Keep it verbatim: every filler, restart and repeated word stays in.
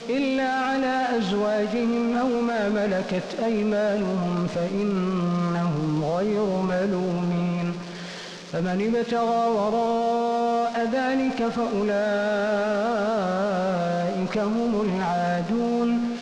إلا على أزواجهم أو ما ملكت أيمانهم فإنهم غير ملومين فمن ابتغى وراء ذلك فأولئك هم العادون